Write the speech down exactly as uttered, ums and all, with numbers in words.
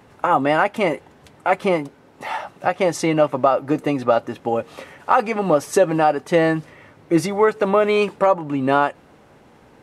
oh man, I can't, I can't, I can't say enough about good things about this boy. I'll give him a seven out of ten. Is he worth the money? Probably not.